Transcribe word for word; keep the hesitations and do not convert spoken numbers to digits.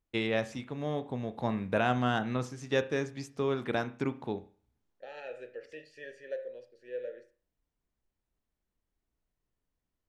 eh, así como, como con drama. No sé si ya te has visto El Gran Truco. Ah, The Prestige, sí, sí la conozco, sí, ya la he visto.